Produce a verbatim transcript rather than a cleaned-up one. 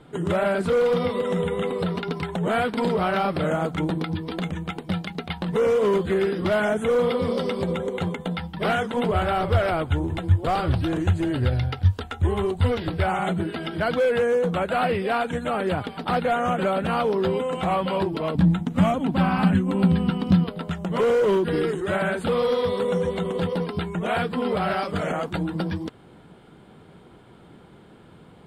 Wezo, wegu araberagu. Okay, wezo, wegu araberagu. Wanje ijira, ogun idabi. Dagbere bàtà ìyági náà yà, agaran lọ náà wòrò ọmọ òwòbù. Kọ́bù pariwo. Okay, wezo, wegu araberagu.